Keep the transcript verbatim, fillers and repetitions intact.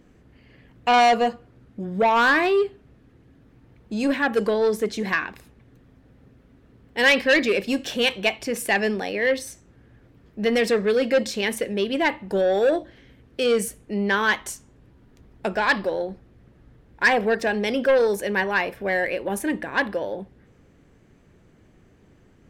of why you have the goals that you have. And I encourage you, if you can't get to seven layers, then there's a really good chance that maybe that goal is not a God goal. I have worked on many goals in my life where it wasn't a God goal.